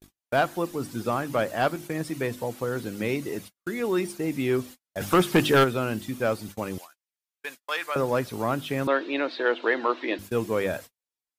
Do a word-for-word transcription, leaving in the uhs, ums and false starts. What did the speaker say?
Bat Flip was designed by avid fantasy baseball players and made its pre-release debut at First Pitch Arizona in two thousand twenty-one. It's been played by the likes of Ron Chandler, Eno Saris, Ray Murphy, and Phil Goyette.